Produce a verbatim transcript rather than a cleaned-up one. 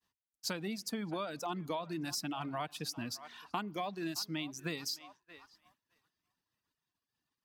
So these two words, ungodliness and unrighteousness, ungodliness means this: